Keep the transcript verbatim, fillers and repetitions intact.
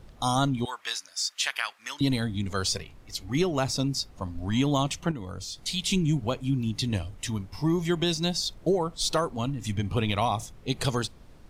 on your business, check out Millionaire University. It's real lessons from real entrepreneurs teaching you what you need to know to improve your business or start one if you've been putting it off. It covers